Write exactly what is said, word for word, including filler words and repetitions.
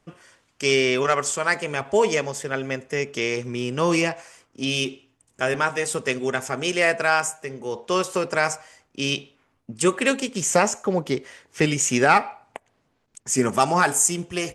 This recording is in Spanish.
que una persona que me apoya emocionalmente, que es mi novia, y además de eso tengo una familia detrás, tengo todo esto detrás, y yo creo que quizás como que felicidad, si nos vamos al simple